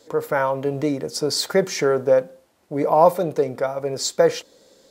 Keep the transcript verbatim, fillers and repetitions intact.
profound indeed. It's a scripture that we often think of, and especially